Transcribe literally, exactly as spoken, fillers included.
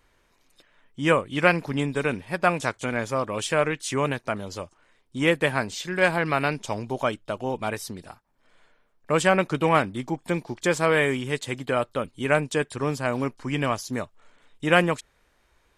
이어 이란 군인들은 해당 작전에서 러시아를 지원했다면서 이에 대한 신뢰할 만한 정보가 있다고 말했습니다. 러시아는 그동안 미국 등 국제사회에 의해 제기되었던 이란제 드론 사용을 부인해왔으며 이란 역시